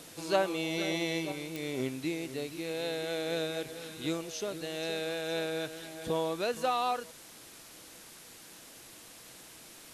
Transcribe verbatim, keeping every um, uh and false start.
زمین دیده گریون شده تو بذار